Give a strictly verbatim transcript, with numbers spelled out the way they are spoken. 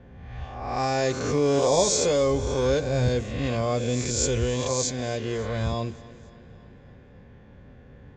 I could also put, uh, you know, I've been considering tossing that idea around.